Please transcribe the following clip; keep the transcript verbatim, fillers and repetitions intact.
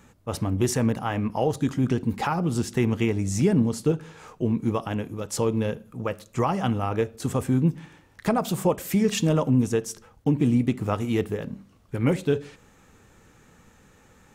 Was man bisher mit einem ausgeklügelten Kabelsystem realisieren musste, um über eine überzeugende Wet-Dry-Anlage zu verfügen, kann ab sofort viel schneller umgesetzt und beliebig variiert werden. Wer möchte,